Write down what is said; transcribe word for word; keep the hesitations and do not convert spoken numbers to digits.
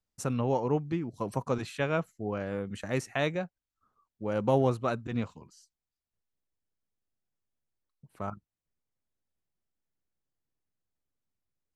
ان هو اوروبي وفقد الشغف ومش عايز حاجه، وبوظ بقى الدنيا خالص. ف